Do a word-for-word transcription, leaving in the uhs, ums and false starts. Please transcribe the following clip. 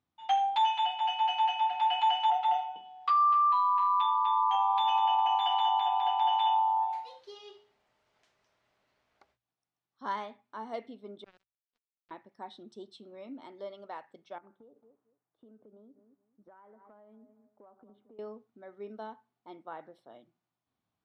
Thank you. Hi, I hope you've enjoyed my percussion teaching room and learning about the drum kit, timpani, xylophone, glockenspiel, marimba and vibraphone.